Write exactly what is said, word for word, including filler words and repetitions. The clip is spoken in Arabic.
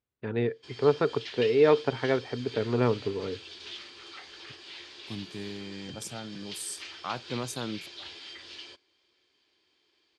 يعني أنت مثلًا كنت إيه أكتر حاجة بتحب تعملها وأنت صغير؟ كنت مثلًا بُص، قعدت مثلًا ف